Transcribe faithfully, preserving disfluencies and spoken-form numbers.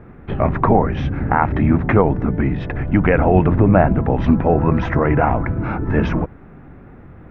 Of course, after you've killed the beast, you get hold of the mandibles and pull them straight out. This way.